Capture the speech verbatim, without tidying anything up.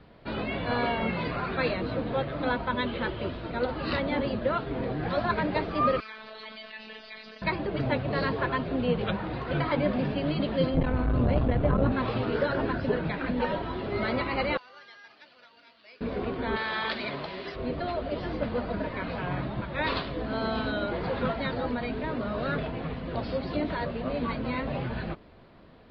uh, apa ya support kelapangan hati. Kalau kitanya ridho, Allah akan kasih berkah, itu bisa kita rasakan sendiri. Kita hadir di sini dikelilingi orang-orang baik, berarti Allah kasih ridho, Allah kasih berkah gitu. Banyak akhirnya Allah datangkan orang-orang baik di sekitar ya. Itu itu sebuah keberkahan. Maka uh, supportnya ke mereka bahwa fokusnya saat ini hanya